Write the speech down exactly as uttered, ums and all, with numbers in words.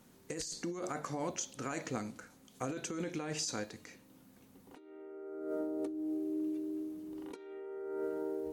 Es-Dur-Akkord-Dreiklang. Alle Töne gleichzeitig.